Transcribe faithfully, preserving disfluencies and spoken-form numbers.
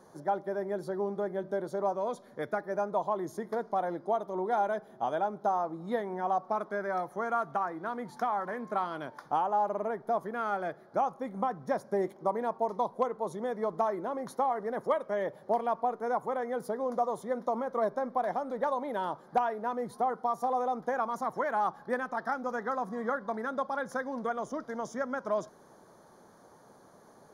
Gal queda en el segundo, en el tercero a dos. Está quedando Holly Secret para el cuarto lugar. Adelanta bien a la parte de afuera. Dynamic Star entran a la recta final. Gothic Majestic domina por dos cuerpos y medio. Dynamic Star viene fuerte por la parte de afuera en el segundo. A doscientos metros está emparejando y ya domina. Dynamic Star pasa a la delantera más afuera. Viene atacando The Girl of New York dominando para el segundo en los últimos cien metros.